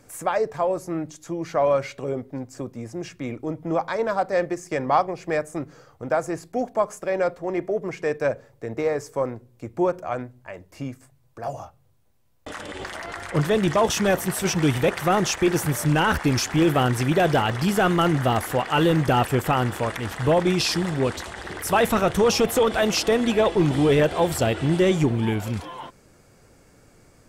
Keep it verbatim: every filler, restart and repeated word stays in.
zweitausend Zuschauer strömten zu diesem Spiel und nur einer hatte ein bisschen Magenschmerzen und das ist Buchbox-Trainer Toni Bobenstetter, denn der ist von Geburt an ein Tiefblauer. Und wenn die Bauchschmerzen zwischendurch weg waren, spätestens nach dem Spiel waren sie wieder da. Dieser Mann war vor allem dafür verantwortlich, Bobby Schuhwood. Zweifacher Torschütze und ein ständiger Unruheherd auf Seiten der Junglöwen.